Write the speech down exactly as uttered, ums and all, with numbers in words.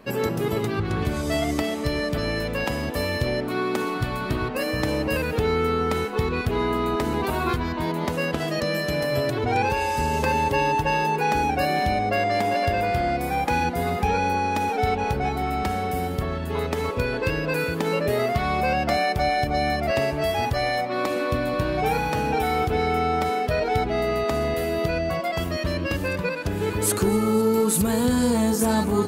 Skúsme zabudnúť